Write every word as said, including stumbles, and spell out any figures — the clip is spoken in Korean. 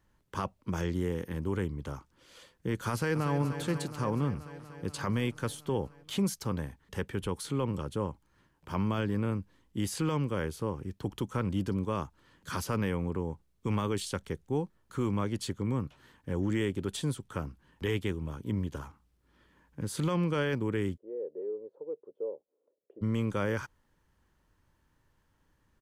밥 말리의 노래입니다. 가사에 나온 트렌치타운은 자메이카 수도 킹스턴의 대표적 슬럼가죠. 밥 말리는 이 슬럼가에서 이 독특한 리듬과 가사 내용으로 음악을 시작했고 그 음악이 지금은 우리에게도 친숙한 레게 음악입니다. 슬럼가의 노래이기에 내용이 서글프죠. 빈민가의